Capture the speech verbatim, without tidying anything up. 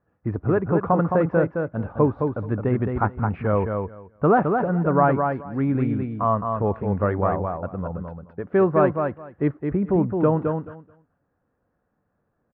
He's a political, political commentator, commentator and host, host of the David, David Pakman Show. Show. The left, the left and the right, right really, really aren't, aren't talking very well, well at the moment. At the moment. It feels, it feels like, like if, if people, people don't... don't